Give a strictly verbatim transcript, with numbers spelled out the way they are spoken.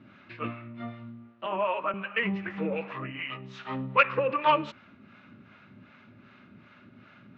Of an age before creeds, like for the months